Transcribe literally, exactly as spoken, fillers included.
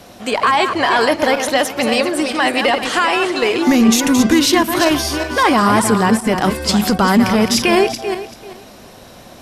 Die Alten alle Drechslers benehmen sich mal wieder peinlich. Mensch, du bist ja frech. Naja, solang's nicht auf tiefe Bahn grätscht, gell?